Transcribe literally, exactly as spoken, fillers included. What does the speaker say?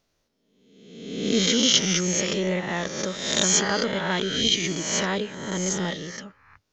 Il giudice giunse in referto, transitato per vari uffici giudiziari, venne smarrito.